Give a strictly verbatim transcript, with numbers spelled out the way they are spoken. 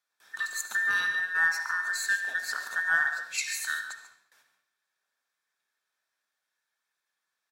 This is the name of most of the sequence of the world, she said.